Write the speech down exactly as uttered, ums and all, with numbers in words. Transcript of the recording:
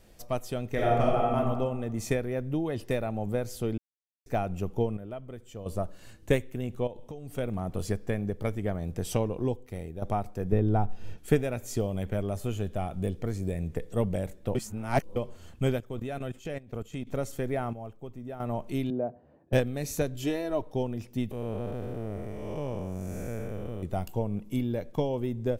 Spazio anche la pallamano donne di Serie A due, il Teramo verso il Scaggio con la Brecciosa, tecnico confermato, si attende praticamente solo l'ok da parte della federazione per la società del presidente Roberto Snacchio. Noi dal quotidiano Il Centro ci trasferiamo al quotidiano Il eh, Messaggero con il titolo con il Covid,